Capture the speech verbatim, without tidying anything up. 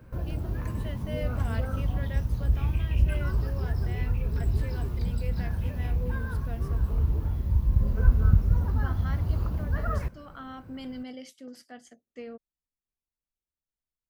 कि कुछ ऐसे बाहर के प्रोडक्ट्स बताओ ना, ऐसे जो आते हैं वो अच्छे कंपनी के, ताकि मैं वो यूज़ कर सकूँ। बाहर के प्रोडक्ट्स तो आप मिनिमलिस्ट यूज़ कर सकते हो।